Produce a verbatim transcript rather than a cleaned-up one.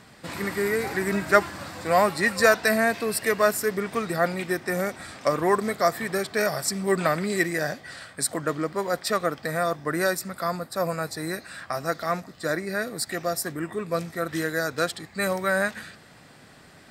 लेकिन जब चुनाव जीत जाते हैं तो उसके बाद से बिल्कुल ध्यान नहीं देते हैं और रोड में काफ़ी डस्ट है। हासिम रोड नामी एरिया है, इसको डेवलपअप अच्छा करते हैं और बढ़िया इसमें काम अच्छा होना चाहिए। आधा काम जारी है, उसके बाद से बिल्कुल बंद कर दिया गया। डस्ट इतने हो गए हैं